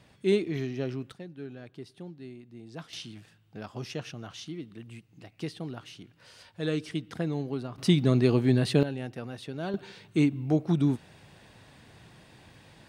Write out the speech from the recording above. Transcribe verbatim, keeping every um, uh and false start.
Et j'ajouterais de la question des, des archives, de la recherche en archives et de, de la question de l'archive. Elle a écrit de très nombreux articles dans des revues nationales et internationales et beaucoup d'ouvrages.